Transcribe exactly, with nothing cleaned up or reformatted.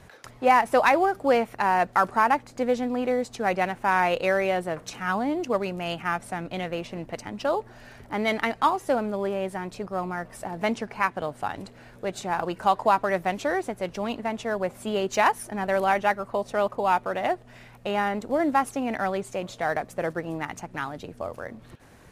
Yeah, so I work with uh, our product division leaders to identify areas of challenge where we may have some innovation potential. And then I also am the liaison to Growmark's uh, Venture Capital Fund, which uh, we call Cooperative Ventures. It's a joint venture with C H S, another large agricultural cooperative, and we're investing in early stage startups that are bringing that technology forward.